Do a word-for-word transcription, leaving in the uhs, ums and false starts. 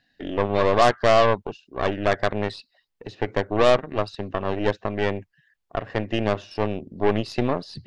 el lomo de vaca, pues ahí la carne es espectacular, las empanadillas también argentinas son buenísimas